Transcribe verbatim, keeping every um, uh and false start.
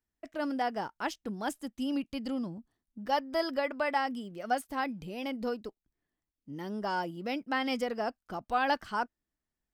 ಕಾರ್ಯಕ್ರಮದಾಗ ಅಷ್ಟ್ ಮಸ್ತ್ ಥೀಮ್ ಇಟ್ಟಿದ್ರನೂ ಗದ್ದಲ್ ಗಡಬಡ್ ಆಗಿ ವ್ಯವಸ್ಥಾ ಢೇಣೆದ್ಹೋಯ್ತು, ನಂಗ್ ಆ ಇವೆಂಟ್ ಮ್ಯಾನೆಜರ್‌ಗ ಕಪಾಳಕ್ ಹಾಕ್.